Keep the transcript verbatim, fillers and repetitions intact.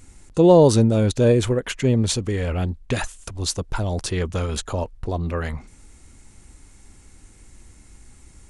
The laws in those days were extremely severe, and death was the penalty of those caught plundering.